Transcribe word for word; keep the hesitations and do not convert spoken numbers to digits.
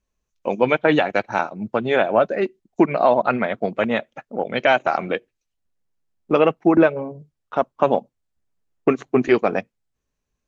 ผมก็ไม่ค่อยอยากจะถามคนที่แหละว่าเอ้ยคุณเอาอันใหม่ให้ผมปะเนี่ยผมไม่กล้าถามเลยแล้วก็ต้องพูดเรื่องครับครับผมคุณคุณฟิลก่อนเลย